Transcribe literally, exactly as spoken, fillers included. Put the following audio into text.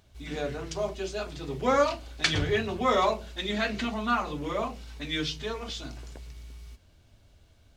You have done brought yourself into the world, and you're in the world, and you hadn't come from out of the world, and you're still a sinner.